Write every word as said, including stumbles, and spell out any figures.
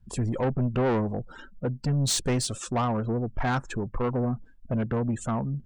Through the open door oval, a dim space of flowers, a little path to a pergola, an adobe fountain,